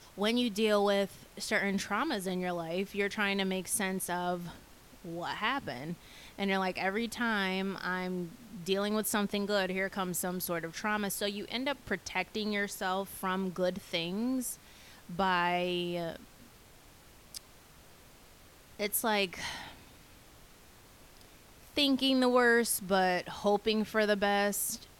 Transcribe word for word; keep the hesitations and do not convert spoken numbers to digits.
when you deal with certain traumas in your life, you're trying to make sense of what happened. And you're like, every time I'm dealing with something good, here comes some sort of trauma. So you end up protecting yourself from good things by, uh, it's like thinking the worst, but hoping for the best.